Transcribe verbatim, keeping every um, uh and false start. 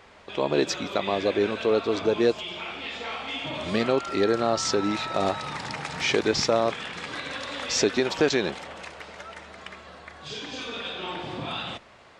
To americký tam má zaběhnuto letos devět minut jedenáct celých šedesát setin vteřiny.